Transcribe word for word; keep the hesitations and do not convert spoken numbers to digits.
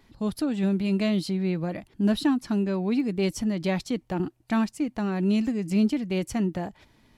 호소 준비간 지위वर 납상 창가 우익 대천의 자치 땅 장치 땅 니르 진지르 대천다